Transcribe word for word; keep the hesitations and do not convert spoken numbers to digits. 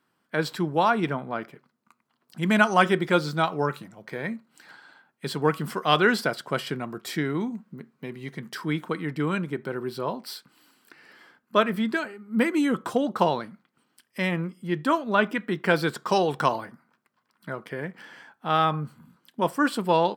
as to why you don't like it. You may not like it because it's not working, okay? Is it working for others? That's question number two. Maybe you can tweak what you're doing to get better results. But if you don't, maybe you're cold calling and you don't like it because it's cold calling, okay? Um, well, first of all,